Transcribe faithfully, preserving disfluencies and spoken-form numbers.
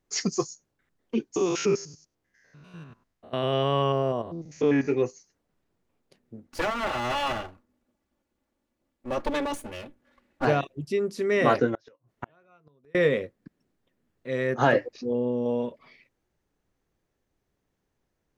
そうそうそうそうそう。ああ、そういうとこっす。じゃあ、まとめますね。じゃあ、はい、いちにちめ、まとめましょう。長野で、えー、っと、はい、